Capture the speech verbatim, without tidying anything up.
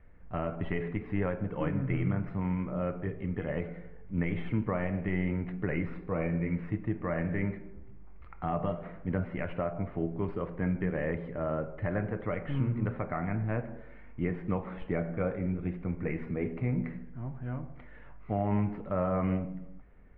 äh, beschäftigt sich halt mit allen mhm. Themen zum, äh, im Bereich Nation Branding, Place Branding, City Branding, aber mit einem sehr starken Fokus auf den Bereich äh, Talent Attraction mhm. in der Vergangenheit, jetzt noch stärker in Richtung Place Making. Auch, ja. Und ähm,